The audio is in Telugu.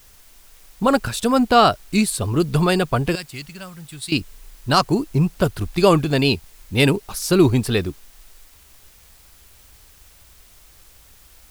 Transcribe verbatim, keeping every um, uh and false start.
మన కష్టమంతా ఈ సమృద్ధమైన పంటగా చేతికి రావడం చూసి నాకు ఇంత తృప్తిగా ఉంటుందని నేను అస్సలు ఊహించలేదు.